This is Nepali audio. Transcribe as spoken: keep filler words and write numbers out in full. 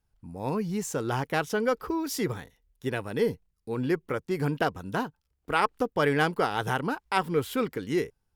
म यी सल्लाहकारसँग खुसी भएँ किनभने उनले प्रति घन्टाभन्दा प्राप्त परिणामको आधारमा आफ्नो शुल्क लिए।